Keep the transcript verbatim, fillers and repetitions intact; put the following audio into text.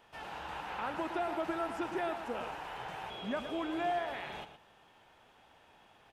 المطالبة بلمسة يد، يقول لا.